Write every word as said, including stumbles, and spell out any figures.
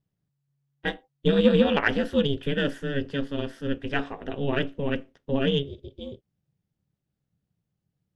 哎，有有有哪些书你觉得是就说是比较好的？我我我